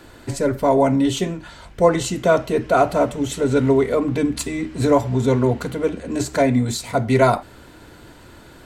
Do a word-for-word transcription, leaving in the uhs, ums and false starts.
ሰልፋ ዋን ኔሽን ፖሊሲታት የተአታቱ ስለዘለው እም ድምጽ ዝረኽቡ ዘለው ክትብል ንስካይ ኒውስ ሓቢራ